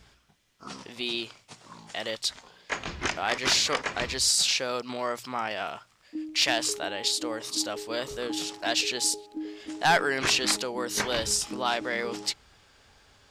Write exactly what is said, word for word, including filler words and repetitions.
V edit. I just showed I just showed more of my uh, chest that I store stuff with. There's that's just that room's just a worthless library with